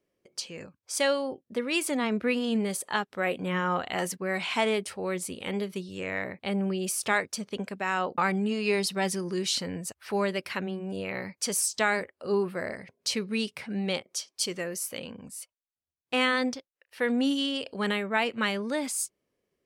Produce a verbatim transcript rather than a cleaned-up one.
too. So the reason I'm bringing this up right now as we're headed towards the end of the year and we start to think about our New Year's resolutions for the coming year, to start over, to recommit to those things. And for me, when I write my list,